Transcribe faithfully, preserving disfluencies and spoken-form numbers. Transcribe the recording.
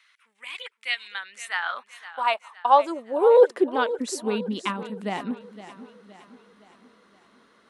Credit them, Ma'mselle. Why, all the world could not persuade me out of them.